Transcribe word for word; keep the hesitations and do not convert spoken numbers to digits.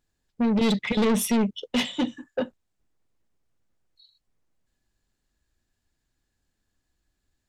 Bir klasik.